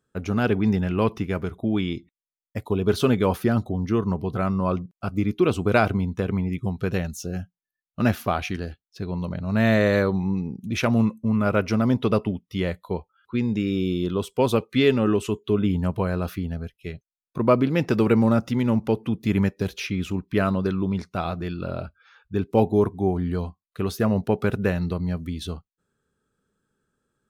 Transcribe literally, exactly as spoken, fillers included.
Ragionare quindi nell'ottica per cui, ecco, le persone che ho a fianco un giorno potranno al- addirittura superarmi in termini di competenze, non è facile, secondo me, non è um, diciamo un, un ragionamento da tutti, ecco. Quindi lo sposo appieno e lo sottolineo poi alla fine, perché probabilmente dovremmo un attimino un po' tutti rimetterci sul piano dell'umiltà, del, del poco orgoglio, che lo stiamo un po' perdendo a mio avviso.